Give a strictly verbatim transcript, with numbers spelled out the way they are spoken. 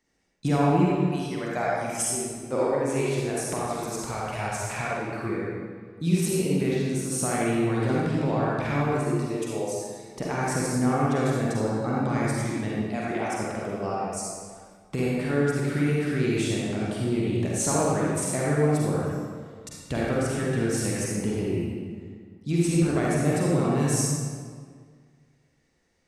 Y'all, we wouldn't be here without Youth Scene, the organization that sponsors this podcast, How to Be Queer. Youth Scene envisions a society where young people are empowered as individuals to access non-judgmental and unbiased treatment in every aspect of their lives. They encourage the creative creation of a community that celebrates everyone's worth, diverse characteristics, and dignity. Youth Scene provides mental wellness,